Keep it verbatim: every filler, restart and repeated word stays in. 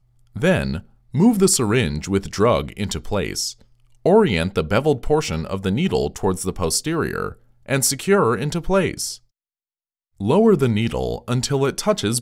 Then, move the syringe with drug into place. Orient the beveled portion of the needle towards the posterior and secure into place. Lower the needle until it touches